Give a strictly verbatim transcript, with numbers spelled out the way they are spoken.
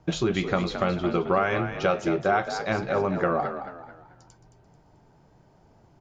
eventually becomes friends with O'Brien, Jadzia Dax, and Elim Garak.